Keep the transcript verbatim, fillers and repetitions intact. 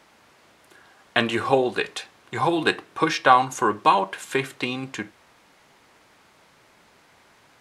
and you hold it. You hold it, push down for about fifteen to